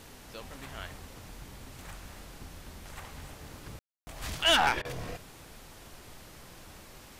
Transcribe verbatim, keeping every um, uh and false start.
Still from behind. Ah!